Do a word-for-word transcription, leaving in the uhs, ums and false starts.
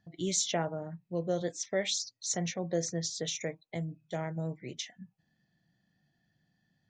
of East Java will build its first central business district in Darmo region.